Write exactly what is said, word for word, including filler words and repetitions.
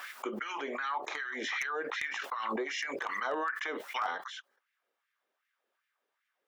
The building now carries Heritage Foundation commemorative plaques